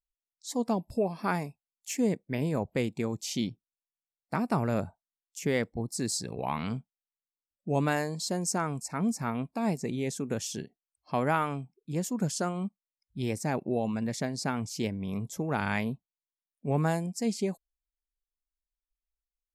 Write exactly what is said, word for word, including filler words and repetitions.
受到迫害却没有被丢弃，打倒了却不致死亡。我们身上常常带着耶稣的死，好让耶稣的生也在我们的身上显明出来。我们这些